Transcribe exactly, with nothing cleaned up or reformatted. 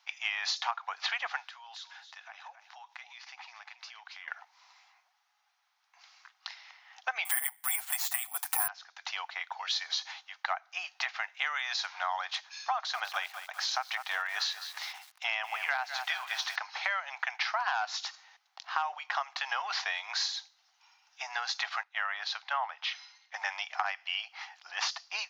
is talk about three different tools that I hope will get you thinking like a TOKer. Let me very briefly state what the task of the T O K course is. You've got eight different areas of knowledge, approximately like subject areas, and what you're asked to do is to compare and contrast how we come to know things in those different areas of knowledge. And then the I B lists eight